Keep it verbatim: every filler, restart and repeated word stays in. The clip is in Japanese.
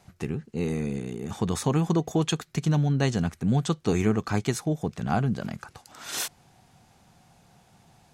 ってる、えー、ほどそれほど硬直的な問題じゃなくて、もうちょっといろいろ解決方法ってのあるんじゃないかと。